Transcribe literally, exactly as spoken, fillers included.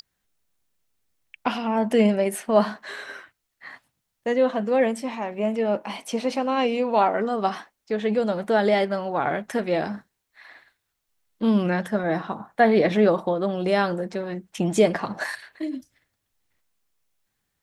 啊，对，没错。那就很多人去海边就，哎，其实相当于玩儿了吧，就是又能锻炼，又能玩儿，特别，嗯，那特别好。但是也是有活动量的，就挺健康。